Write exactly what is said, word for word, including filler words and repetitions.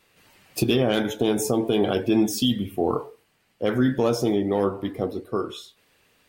Today I understand something I didn't see before. Every blessing ignored becomes a curse.